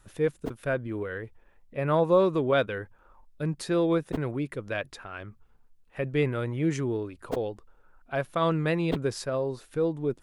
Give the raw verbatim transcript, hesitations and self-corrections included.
fifth of February, and although the weather, until within a week of that time, had been unusually cold, I found many of the cells filled with